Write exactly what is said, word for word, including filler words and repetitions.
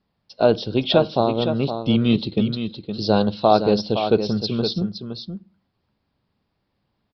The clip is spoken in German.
als Rikscha-Fahrer nicht demütigend, für seine Fahrgäste schwitzen zu müssen?